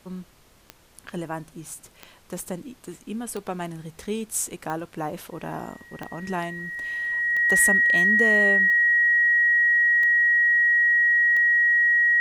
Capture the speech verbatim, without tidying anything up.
relevant ist. Dass dann das immer so bei meinen Retreats, egal ob live oder, oder online, dass am Ende